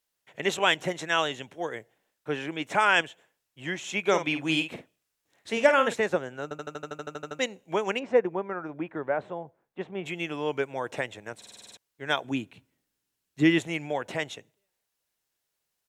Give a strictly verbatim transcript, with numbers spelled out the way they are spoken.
And this is why intentionality is important, because there's going to be times you're she going to be weak. So you got to understand something. When, when he said the women are the weaker vessel, just means you need a little bit more attention. That's You're not weak. You just need more attention.